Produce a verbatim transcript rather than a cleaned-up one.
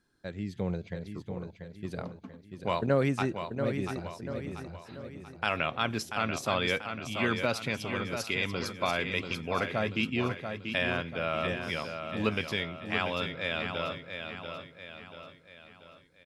That he's going to the transfer. He's going to the transfer. He's out. He's out. Well, no, he's I, well, no, he's well, no, he's I don't know. I'm just, I'm just telling you, your best chance of winning this game is by making Mordecai beat you, and uh, you know, limiting Allen and.